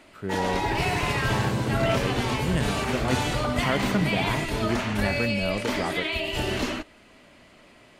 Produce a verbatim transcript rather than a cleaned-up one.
True. And, like, you know, but, like, apart from that, you would never know that Robert